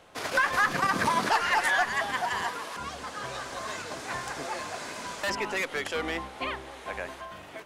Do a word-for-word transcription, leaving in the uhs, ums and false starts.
You guys can take a picture of me? Yeah. Okay.